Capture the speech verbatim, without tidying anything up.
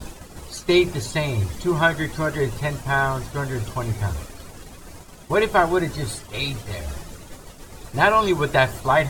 stayed the same, two hundred, two hundred ten pounds, two hundred twenty pounds? What if I would have just stayed there? Not only would that flight